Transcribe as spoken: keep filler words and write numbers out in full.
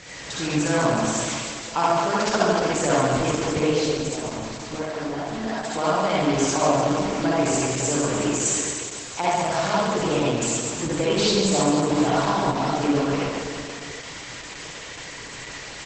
Between zones, our first Olympic zone is the Beijing zone, where eleven of twelve venues are Olympic legacy facilities. As the hub of the Games, the Beijing zone will be the home of the Olympic